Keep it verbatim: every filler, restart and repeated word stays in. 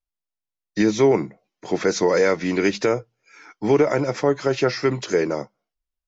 Ihr Sohn, Professor Erwin Richter, wurde ein erfolgreicher Schwimmtrainer.